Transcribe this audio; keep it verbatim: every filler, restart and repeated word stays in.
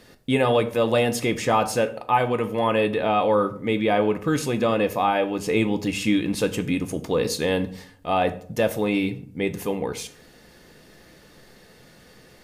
you know, like the landscape shots that I would have wanted, uh, or maybe I would have personally done if I was able to shoot in such a beautiful place. And uh, it definitely made the film worse.